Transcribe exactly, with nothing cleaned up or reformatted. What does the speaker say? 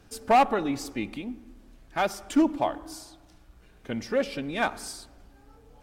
properly speaking, has two parts. Contrition, yes.